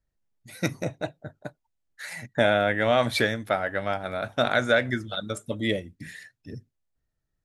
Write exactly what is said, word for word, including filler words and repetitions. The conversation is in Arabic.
يا جماعة مش هينفع، يا جماعة أنا عايز أنجز مع الناس طبيعي.